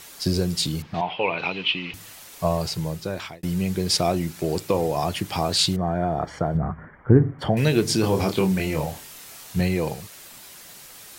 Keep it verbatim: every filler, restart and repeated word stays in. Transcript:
直升机，然后后来他就去呃什么在海里面跟鲨鱼搏斗啊，去爬喜马拉雅山啊。可是从那个之后，他就没有没有